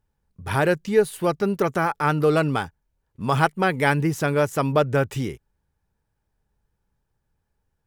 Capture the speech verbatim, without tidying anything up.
भारतीय स्वतन्त्रता आन्दोलनमा महात्मा गान्धीसँग सम्बद्ध थिए।